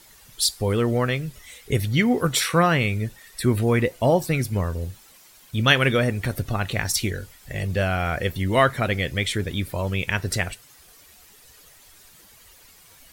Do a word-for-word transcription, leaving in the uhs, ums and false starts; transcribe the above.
spoiler warning, if you are trying to avoid all things Marvel, you might want to go ahead and cut the podcast here. And uh, if you are cutting it, make sure that you follow me at the Taps.